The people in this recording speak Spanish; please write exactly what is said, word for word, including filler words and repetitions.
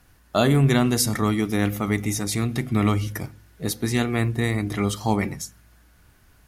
Hay un gran desarrollo de alfabetización tecnológica, especialmente entre los jóvenes.